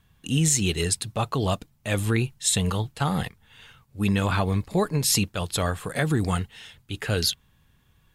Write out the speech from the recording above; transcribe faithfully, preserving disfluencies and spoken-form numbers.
easy it is to buckle up every single time. We know how important seatbelts are for everyone because